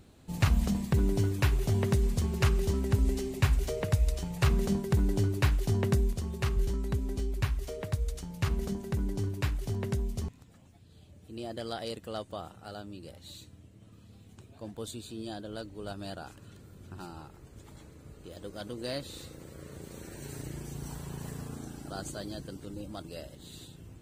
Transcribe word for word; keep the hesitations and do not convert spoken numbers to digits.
Ini adalah air kelapa alami guys. Komposisinya adalah gula merah. Nah, diaduk-aduk guys. Rasanya tentu nikmat guys.